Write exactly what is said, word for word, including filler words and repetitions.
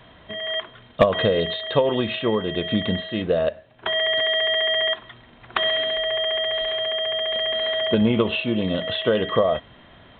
Okay, it's totally shorted if you can see that. The needle's shooting it straight across.